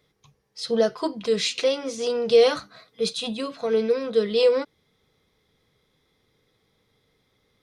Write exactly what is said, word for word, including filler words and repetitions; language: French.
Sous la coupe de Schlesinger, le studio prend le nom de Léon.